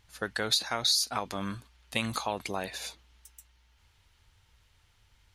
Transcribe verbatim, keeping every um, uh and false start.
for Ghost House's album "Thing Called Life".